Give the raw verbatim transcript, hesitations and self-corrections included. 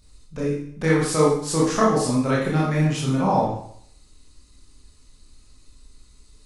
They, they were so, so troublesome that I could not manage them at all.